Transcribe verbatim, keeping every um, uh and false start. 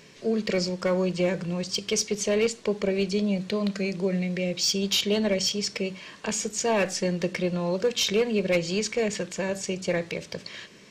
ультразвуковой диагностики, специалист по проведению тонкоигольной биопсии, член Российской ассоциации эндокринологов, член Евразийской ассоциации терапевтов.